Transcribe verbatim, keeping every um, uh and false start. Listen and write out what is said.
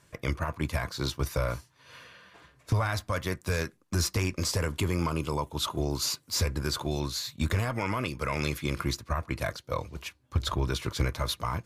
in property taxes with uh, the last budget. The, the state, instead of giving money to local schools, said to the schools, you can have more money, but only if you increase the property tax bill, which puts school districts in a tough spot.